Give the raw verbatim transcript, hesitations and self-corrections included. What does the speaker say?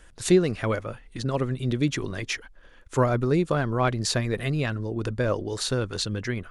The feeling, however, is not of an individual nature, for I believe I am right in saying that any animal with a bell will serve as a madrina.